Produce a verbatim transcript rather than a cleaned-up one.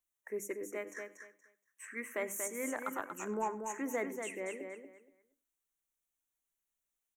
que c'est peut-être plus facile, enfin du moins plus habituel